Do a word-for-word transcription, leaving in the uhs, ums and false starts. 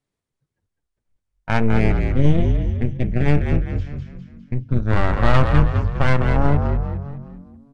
Anelli integrated into the routed firewall